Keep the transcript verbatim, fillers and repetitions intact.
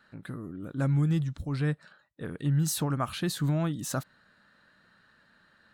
donc euh, la, la monnaie du projet euh, est mise sur le marché, souvent, il, ça